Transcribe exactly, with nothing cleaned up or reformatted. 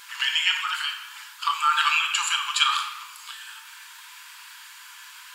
mais ni ngeen ko defee xam naa ne am na cofeel bu ci rax